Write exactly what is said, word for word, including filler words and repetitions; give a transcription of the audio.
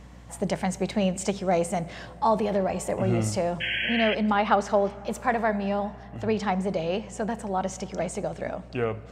It's the difference between sticky rice and all the other rice that we're mm-hmm. used to. You know, in my household, it's part of our meal three times a day, so that's a lot of sticky rice to go through. Yeah.